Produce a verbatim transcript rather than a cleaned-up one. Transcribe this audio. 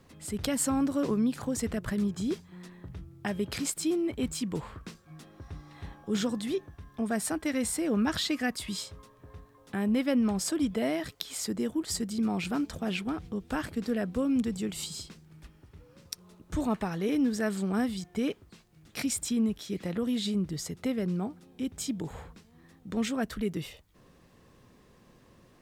C'est Cassandre au micro cet après-midi avec Christine et Thibaut. Aujourd'hui, on va s'intéresser au marché gratuit, un événement solidaire qui se déroule ce dimanche vingt-trois juin au parc de la Baume de Dieulefit. Pour en parler, nous avons invité Christine qui est à l'origine de cet événement et Thibaut. Bonjour à tous les deux.